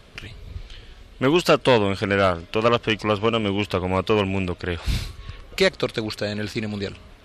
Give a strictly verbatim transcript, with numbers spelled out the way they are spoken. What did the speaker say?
Me gusta todo en general, todas las películas buenas me gusta, como a todo el mundo creo. ¿Qué actor te gusta en el cine mundial?